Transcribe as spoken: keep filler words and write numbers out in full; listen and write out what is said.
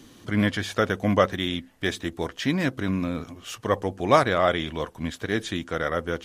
prin necesitatea combaterii pestei porcine, prin suprapopularea ariilor cu mistreței, care ar avea